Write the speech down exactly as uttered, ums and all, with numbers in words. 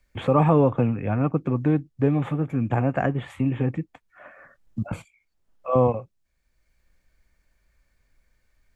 بصراحة هو كان يعني أنا كنت بتضغط دايما في فترة الامتحانات عادي في السنين اللي فاتت. بس اه